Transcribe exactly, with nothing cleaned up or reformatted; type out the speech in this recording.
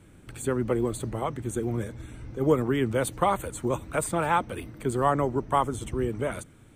because everybody wants to borrow because they want to, they want to reinvest profits. Well, that's not happening because there are no profits to reinvest.